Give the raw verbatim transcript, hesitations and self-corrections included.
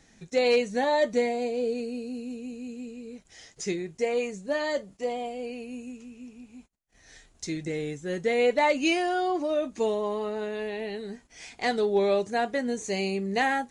Today's the day. Today's the day. Today's the day that you were born. And the world's not been the same, not